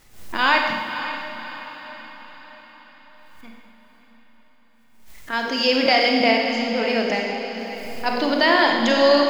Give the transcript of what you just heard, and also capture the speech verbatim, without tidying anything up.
आठ। हाँ तो ये भी टैलेंट है, किसी में थोड़ी होता है। अब तू बता, जो